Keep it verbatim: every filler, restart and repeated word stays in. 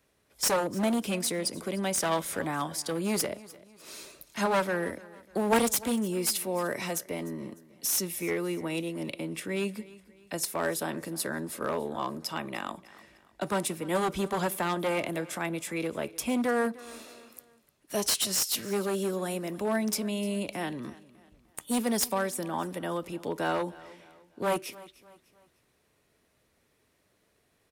So many Kingsters, including myself for now, still use it. However, what it's being used for has been severely waning in intrigue, as far as I'm concerned, for a long time now. A bunch of vanilla people have found it, and they're trying to treat it like Tinder. That's just really lame and boring to me, and even as far as the non-vanilla people go, like,